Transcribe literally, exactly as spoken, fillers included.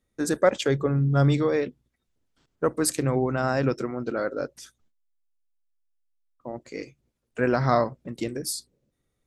se parchó ahí con un amigo de él, pero pues que no hubo nada del otro mundo, la verdad. Como que relajado, ¿me entiendes?